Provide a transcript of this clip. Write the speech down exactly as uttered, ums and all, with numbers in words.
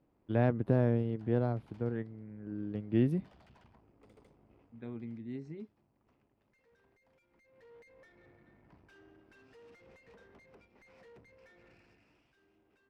اللاعب بتاعي بيلعب في الدوري الإن- الانجليزي. دوري انجليزي.